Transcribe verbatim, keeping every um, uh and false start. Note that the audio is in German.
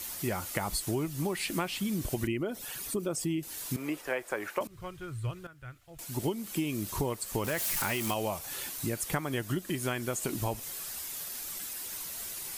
ja, gab es wohl Maschinenprobleme, sodass sie nicht rechtzeitig stoppen konnte, sondern dann auf Grund ging, kurz vor der Kaimauer. Jetzt kann man ja glücklich sein, dass da überhaupt